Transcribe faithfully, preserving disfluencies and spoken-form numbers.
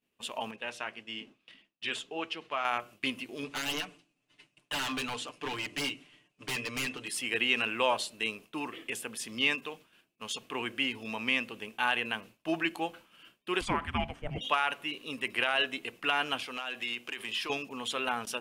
Nós aumentamos aqui de dezoito para vinte e um anos. Também nós proibimos o vendimento de cigarrillas na loja dentro do estabelecimento. Nós proibimos o fumamento em área pública. Tudo isso aqui é parte integral do Plano Nacional de Prevenção que nós lança